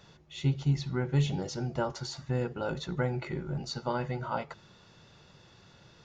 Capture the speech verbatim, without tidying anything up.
Shiki's revisionism dealt a severe blow to Renku and surviving high class.